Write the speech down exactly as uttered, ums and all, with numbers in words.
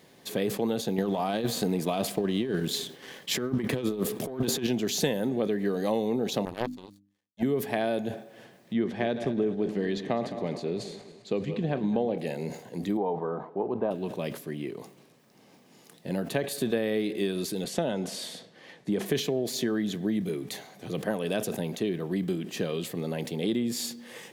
faithfulness in your lives in these last forty years. Sure, because of poor decisions or sin, whether your own or someone else's, you have had you have had to live with various consequences. So if you could have a mulligan and do over, what would that look like for you? And our text today is, in a sense, the official series reboot, because apparently that's a thing too, to reboot shows from the nineteen eighties.